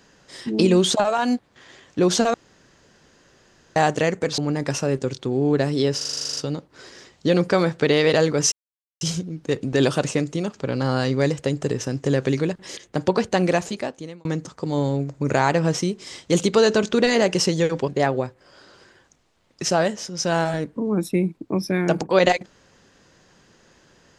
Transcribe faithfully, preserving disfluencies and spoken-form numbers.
Y lo Mm. usaban, lo usaban para atraer personas como una casa de torturas y eso, ¿no? Yo nunca me esperé ver algo así de, de los argentinos, pero nada, igual está interesante la película. Tampoco es tan gráfica, tiene momentos como muy raros así. Y el tipo de tortura era, qué sé yo, pues de agua, ¿sabes? O sea, ¿Cómo así? O sea, tampoco era